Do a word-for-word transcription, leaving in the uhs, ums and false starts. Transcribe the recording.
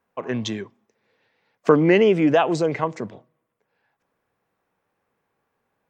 out and do. For many of you, that was uncomfortable.